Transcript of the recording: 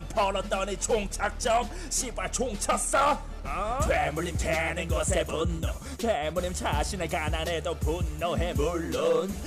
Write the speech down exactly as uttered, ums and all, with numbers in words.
팔로 떠니 총착점 씨발 총쳤어? 어? 괴물님 캐는 것에 분노 괴물님 자신의 가난에도 분노해 물론